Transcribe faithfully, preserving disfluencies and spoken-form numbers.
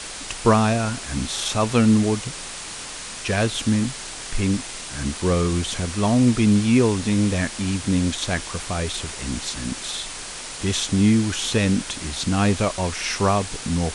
Briar and southernwood, jasmine, pink and rose have long been yielding their evening sacrifice of incense. This new scent is neither of shrub nor